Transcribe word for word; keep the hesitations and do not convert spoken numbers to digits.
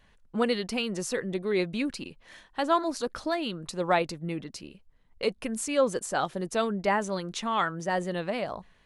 when it attains a certain degree of beauty, has almost a claim to the right of nudity. It conceals itself in its own dazzling charms as in a veil.